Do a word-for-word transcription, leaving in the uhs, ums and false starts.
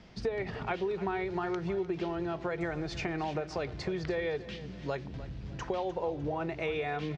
Tuesday, I believe my, my review will be going up right here on this channel. That's like Tuesday at like twelve oh one a m